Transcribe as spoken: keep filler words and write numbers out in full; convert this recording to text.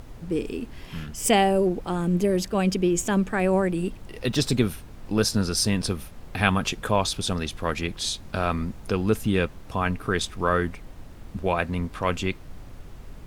be. Mm. So um, there's going to be some priority. Just to give listeners a sense of how much it costs for some of these projects, um, the Lithia Pinecrest Road widening project